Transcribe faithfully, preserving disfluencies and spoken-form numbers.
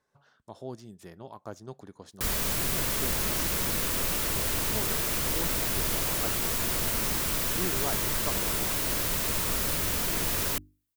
まあ、法人税の赤字の繰り越しの法人税の赤字の理由は